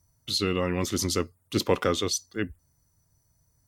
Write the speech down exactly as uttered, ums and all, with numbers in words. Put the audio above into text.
So anyone who listens to this podcast, just it,